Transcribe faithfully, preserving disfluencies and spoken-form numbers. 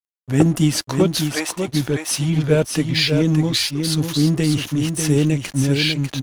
Wenn dies kurzfristig über Zielwerte geschehen muss, so finde ich mich zähneknirschend